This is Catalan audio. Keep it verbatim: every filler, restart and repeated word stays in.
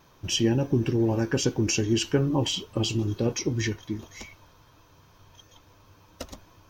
L'anciana controlarà que s'aconseguisquen els esmentats objectius.